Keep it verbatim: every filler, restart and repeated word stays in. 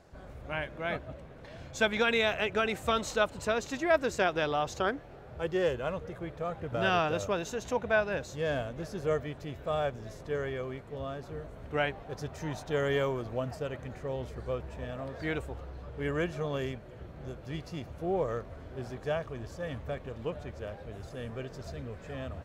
Right, great. So have you got any uh, got any fun stuff to tell us? Did you have this out there last time? I did. I don't think we talked about no, it. No, that's why. Let's just talk about this. Yeah, this is our V T five, the stereo equalizer. Great. It's a true stereo with one set of controls for both channels. Beautiful. We originally, the V T four is exactly the same. In fact, it looks exactly the same, but it's a single channel.